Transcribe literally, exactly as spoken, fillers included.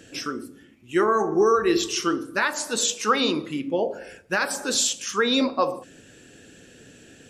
truth. Your word is truth. That's the stream, people. That's the stream of